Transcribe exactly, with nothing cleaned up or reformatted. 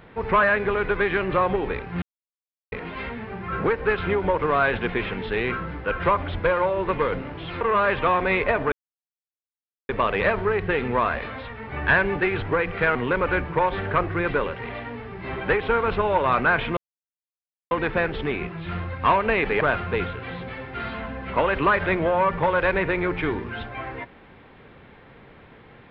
Triangular divisions are moving. With this new motorized efficiency, the trucks bear all the burdens. Motorized army, everybody, everything rides. And these great car limited cross-country ability. They service all our national defense needs, our Navy aircraft bases. Call it lightning war, call it anything you choose.